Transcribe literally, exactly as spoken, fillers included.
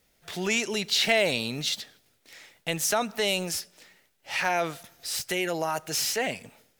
completely changed, and some things have stayed a lot the same.